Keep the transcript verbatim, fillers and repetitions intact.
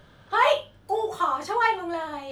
เฮ้ยกูขอช่วยมึงเลย